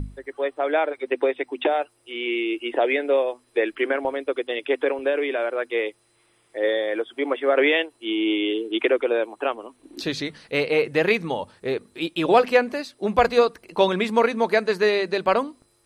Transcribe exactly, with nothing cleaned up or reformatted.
de que puedes hablar, de que te puedes escuchar y, y sabiendo del primer momento que, te, que esto era un derbi, la verdad que eh, lo supimos llevar bien y, y creo que lo demostramos, ¿no? Sí, sí. Eh, eh, de ritmo, eh, igual que antes, un partido con el mismo ritmo que antes de, del parón.